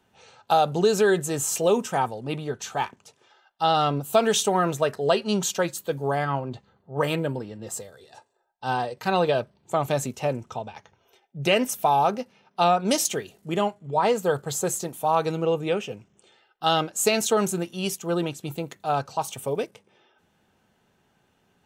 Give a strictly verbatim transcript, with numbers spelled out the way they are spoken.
Uh, blizzards is slow travel. Maybe you're trapped. Um, thunderstorms, like lightning strikes the ground randomly in this area. Uh, kind of like a Final Fantasy ten callback. Dense fog, uh, mystery. We don't, why is there a persistent fog in the middle of the ocean? Um, sandstorms in the east really makes me think uh, claustrophobic.